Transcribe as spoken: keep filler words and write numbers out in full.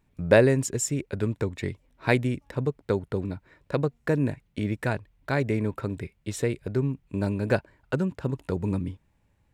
Balance ꯑꯁꯤ ꯑꯗꯨꯝ ꯇꯧꯖꯩ ꯍꯥꯏꯗꯤ ꯊꯕꯛ ꯇꯧ ꯇꯧꯅ ꯊꯕꯛ ꯀꯟꯅ ꯏꯔꯤꯀꯥꯟ ꯀꯥꯏꯗꯩꯅꯣ ꯈꯪꯗꯦ ꯏꯁꯩ ꯑꯗꯨꯝ ꯉꯪꯉꯒ ꯑꯗꯨꯝ ꯊꯕꯛ ꯇꯧꯕ ꯉꯝꯃꯤ꯫